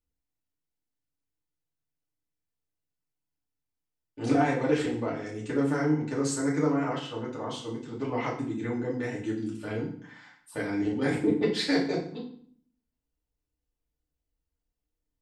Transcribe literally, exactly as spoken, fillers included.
لا هيبقى رخم بقى يعني كده، فاهم كده؟ أصل أنا كده معايا عشرة متر، عشرة متر دول لو حد بيجريهم جنبي هيجيبني، فاهم؟ فيعني ما- مش